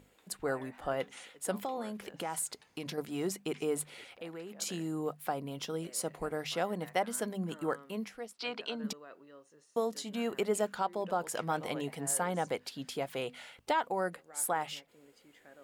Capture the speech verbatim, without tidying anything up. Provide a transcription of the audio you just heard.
where we put some full-length guest interviews. It is a way to financially support our show, and if that is something that you are interested in able to do, it is a couple bucks a month, and you can sign up at ttfa.org slash